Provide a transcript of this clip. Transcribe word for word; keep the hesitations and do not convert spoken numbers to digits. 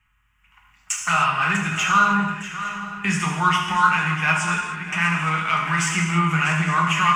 Um, I think the term is the worst part. I think that's a kind of a, a risky move, and I think Armstrong